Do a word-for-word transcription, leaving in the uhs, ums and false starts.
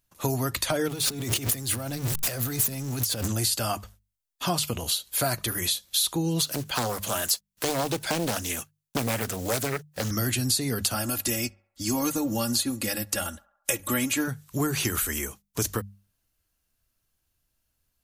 who work tirelessly to keep things running, everything would suddenly stop. Hospitals, factories, schools, and power plants, they all depend on you. No matter the weather, emergency, or time of day, you're the ones who get it done. At Grainger, we're here for you with... Pro-